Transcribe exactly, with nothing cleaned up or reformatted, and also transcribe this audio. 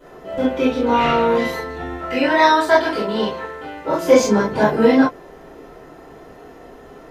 取っていきます。ビューラーをした時に落ちてしまった上の